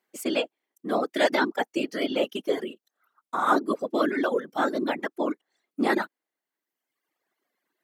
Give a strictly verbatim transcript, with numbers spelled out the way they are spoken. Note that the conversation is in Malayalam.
പാരീസിലെ നോത്രദാം കത്തീഡ്രലിലേക്ക് കയറി. ആ ഗുഹ പോലുള്ള ഉൾഭാഗം കണ്ടപ്പോൾ ഞാൻ